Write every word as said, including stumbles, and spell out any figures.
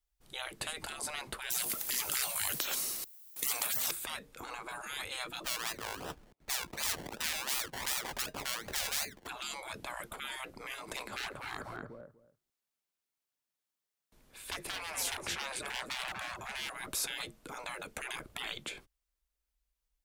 Year two thousand twelve onwards. Invest fit on a variety of other along with the required mounting hardware. Fitting instructions are available on our website under the product page.